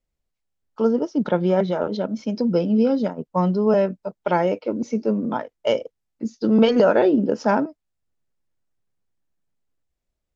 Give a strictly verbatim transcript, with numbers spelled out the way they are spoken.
Inclusive, assim, para viajar, eu já me sinto bem em viajar. E quando é pra praia, que eu me sinto mais, é, me sinto melhor ainda, sabe?